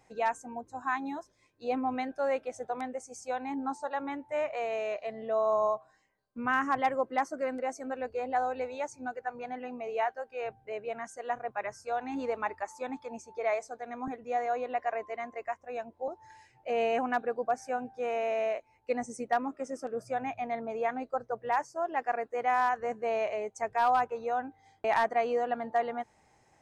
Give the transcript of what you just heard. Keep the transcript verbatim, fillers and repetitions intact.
ya hace muchos años y es momento de que se tomen decisiones no solamente eh, en lo más a largo plazo que vendría siendo lo que es la doble vía, sino que también en lo inmediato que eh, viene a ser las reparaciones y demarcaciones, que ni siquiera eso tenemos el día de hoy en la carretera entre Castro y Ancud. Eh, es una preocupación que, que necesitamos que se solucione en el mediano y corto plazo. La carretera desde eh, Chacao a Quellón eh, ha traído lamentablemente